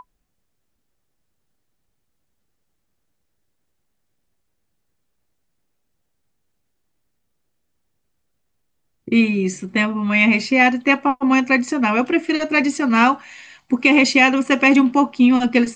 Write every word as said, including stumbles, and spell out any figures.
Isso, tem a pamonha recheada e tem a pamonha tradicional. Eu prefiro a tradicional, porque a recheada você perde um pouquinho aquele